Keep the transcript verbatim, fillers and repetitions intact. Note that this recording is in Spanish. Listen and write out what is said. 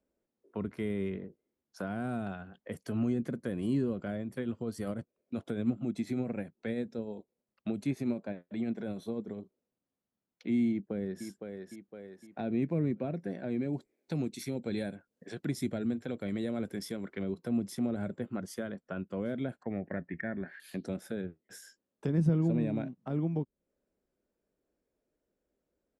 porque, o sea, esto es muy entretenido. Acá entre los boxeadores nos tenemos muchísimo respeto, muchísimo cariño entre nosotros. Y pues, a mí por mi parte, a mí me gusta muchísimo pelear. Eso es principalmente lo que a mí me llama la atención, porque me gustan muchísimo las artes marciales, tanto verlas como practicarlas. Entonces, ¿Tenés eso me llama. algún, algún